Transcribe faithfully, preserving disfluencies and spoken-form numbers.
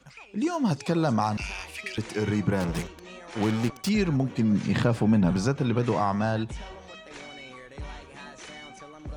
اليوم هتكلم عن فكرة الريبراندينج واللي كتير ممكن يخافوا منها، بالذات اللي بدوا أعمال